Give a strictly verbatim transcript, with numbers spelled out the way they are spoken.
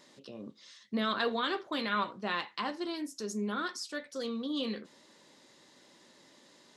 Now, I want to point out that evidence does not strictly mean